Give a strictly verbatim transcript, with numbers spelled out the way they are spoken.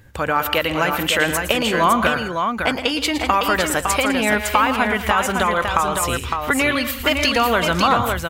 put off getting life insurance any longer. An agent offered us a ten-year, five hundred thousand dollars policy for nearly fifty dollars a month.